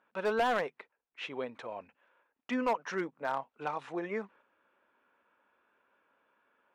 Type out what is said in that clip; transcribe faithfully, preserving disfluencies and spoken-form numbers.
"But Alaric," she went on, "do not droop now, love, will you?"